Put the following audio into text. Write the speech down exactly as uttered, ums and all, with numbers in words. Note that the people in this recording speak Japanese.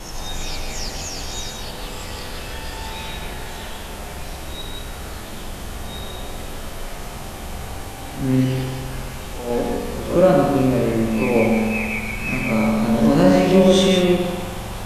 うん、僕らの国が言うと、なんかあの同じ業種